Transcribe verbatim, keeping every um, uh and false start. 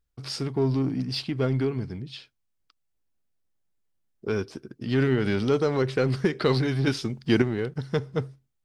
Kısırlık olduğu ilişkiyi ben görmedim hiç. Evet, yürümüyor diyorsun. Zaten bak sen de kabul ediyorsun. Yürümüyor.